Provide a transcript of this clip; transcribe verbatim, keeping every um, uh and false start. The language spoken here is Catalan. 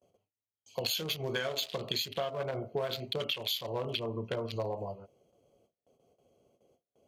Els seus models participaven en quasi tots els salons europeus de la moda.